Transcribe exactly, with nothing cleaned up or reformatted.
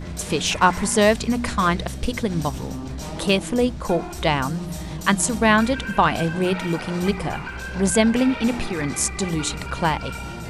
Fish are preserved in a kind of pickling bottle, carefully corked down and surrounded by a red-looking liquor, resembling in appearance diluted clay.